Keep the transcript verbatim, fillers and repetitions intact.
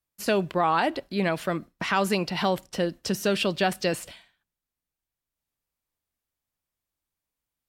so broad, you know, from housing to health to, to social justice.